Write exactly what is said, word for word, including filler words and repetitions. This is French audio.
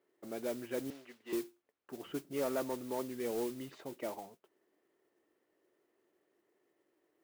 Madame Jeanine Dubié, pour soutenir l'amendement numéro mille cent quarante.